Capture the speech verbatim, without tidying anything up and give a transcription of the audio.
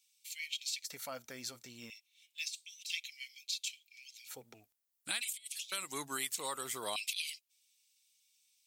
three hundred sixty-five days of the year. Let's all take a moment to talk more than football. ninety-five percent of Uber Eats orders are on time.